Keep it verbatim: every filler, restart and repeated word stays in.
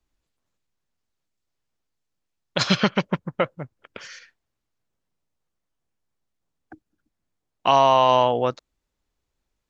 哦，我